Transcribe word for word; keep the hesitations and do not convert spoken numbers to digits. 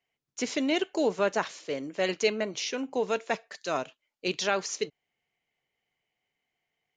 Diffinnir gofod affin fel dimensiwn gofod fector ei drawsfiddiant.